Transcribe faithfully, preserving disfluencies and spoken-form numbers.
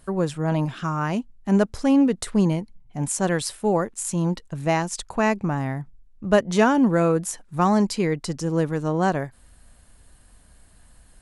was running high, and the plain between it and Sutter's Fort seemed a vast quagmire. But John Rhodes volunteered to deliver the letter.